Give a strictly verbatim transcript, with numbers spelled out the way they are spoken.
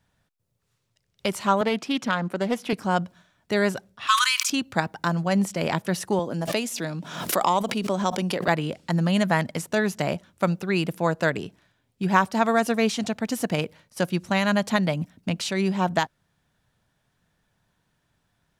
It's holiday tea time for the History Club. There is holiday tea prep on Wednesday after school in the face room for all the people helping get ready, and the main event is Thursday from three to four thirty. You have to have a reservation to participate, so if you plan on attending, make sure you have that